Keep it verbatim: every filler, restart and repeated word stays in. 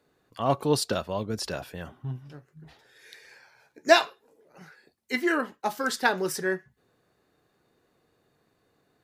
All cool stuff. All good stuff. Yeah. Now, if you're a first-time listener,